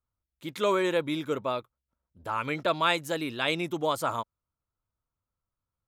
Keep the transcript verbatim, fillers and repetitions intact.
कितलो वेळ रे बील करपाक? धा मिण्टां मायज जालीं लायनींत उबों आसां हांव.